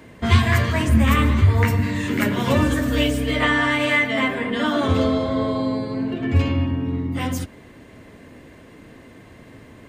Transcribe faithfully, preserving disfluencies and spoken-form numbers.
That place that home, but home's a place that I have never known. That's